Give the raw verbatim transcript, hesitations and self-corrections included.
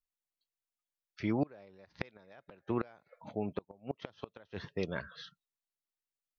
Figura en la escena de apertura junto con muchas otras escenas.